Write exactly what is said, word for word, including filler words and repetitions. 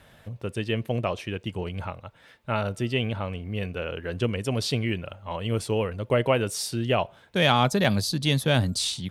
的这间丰岛区的帝国银行啊，那这间银行里面的人就没这么幸运了、哦、因为所有人都乖乖的吃药。对啊，这两个事件虽然很奇